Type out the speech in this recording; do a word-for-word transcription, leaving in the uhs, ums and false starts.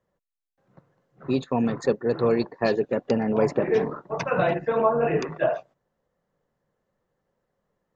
Each form except rhetoric has a captain and vice-captain.